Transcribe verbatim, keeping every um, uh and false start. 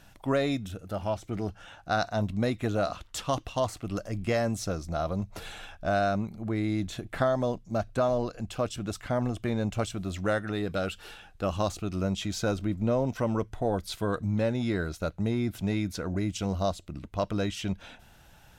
upgrade the hospital uh, and make it a top hospital again, says Navan. Um, we'd Carmel MacDonald in touch with us. Carmel has been in touch with us regularly about the hospital, and she says, we've known from reports for many years that Meath needs a regional hospital. The population